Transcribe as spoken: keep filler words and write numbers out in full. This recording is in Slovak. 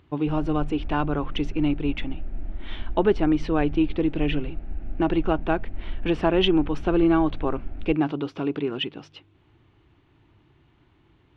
vo vyhľadzovacích táboroch či z inej príčiny. Obeťami sú aj tí, ktorí prežili. Napríklad tak, že sa režimu postavili na odpor, keď na to dostali príležitosť.